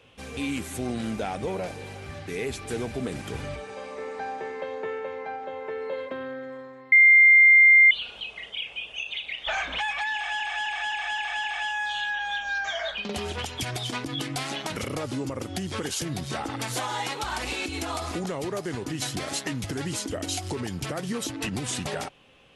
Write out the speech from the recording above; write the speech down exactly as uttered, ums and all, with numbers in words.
y fundadora de este documento. Radio Martí presenta una hora de noticias, entrevistas, comentarios y música.